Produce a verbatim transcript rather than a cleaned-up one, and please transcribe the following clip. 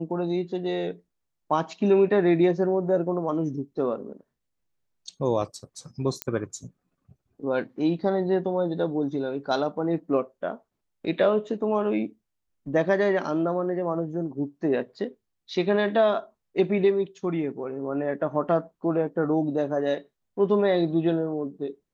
করে দিয়েছে যে পাঁচ কিলোমিটার রেডিয়াসের মধ্যে আর কোনো মানুষ ঢুকতে পারবে না। ও আচ্ছা আচ্ছা, বুঝতে পেরেছি। এবার এইখানে যে তোমার যেটা বলছিলাম ওই কালাপানির প্লটটা, এটা হচ্ছে তোমার ওই দেখা যায় যে আন্দামানে যে মানুষজন ঘুরতে যাচ্ছে সেখানে একটা এপিডেমিক ছড়িয়ে পড়ে, মানে একটা হঠাৎ করে একটা রোগ দেখা যায় প্রথমে এক দুজনের মধ্যে,